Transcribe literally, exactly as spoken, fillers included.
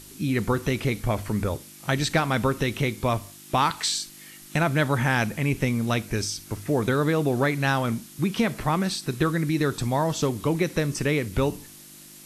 eat a birthday cake puff from Built. I just got my birthday cake puff box, and I've never had anything like this before. They're available right now, and we can't promise that they're going to be there tomorrow, so go get them today at built